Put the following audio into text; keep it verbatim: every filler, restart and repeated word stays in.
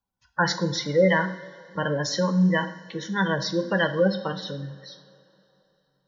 Es considera per la seva mida que és una relació per a dues persones.